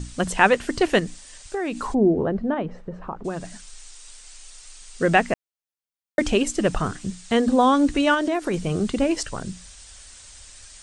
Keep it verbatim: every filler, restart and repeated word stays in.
Let's have it for tiffin. Very cool and nice this hot weather. Rebecca never tasted a pine, and longed beyond everything to taste one.